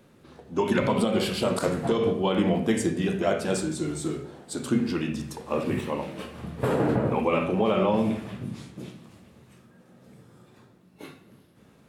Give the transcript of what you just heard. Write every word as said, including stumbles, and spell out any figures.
Donc il n'a pas besoin de chercher un traducteur pour pouvoir lire mon texte et dire « Ah tiens, ce, ce, ce, ce truc, je l'ai dit, ah, je l'écris en langue ». Donc voilà, pour moi, la langue,